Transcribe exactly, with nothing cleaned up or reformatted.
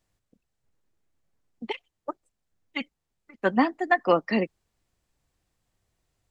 で、落ちてくるとなんとなくわかる。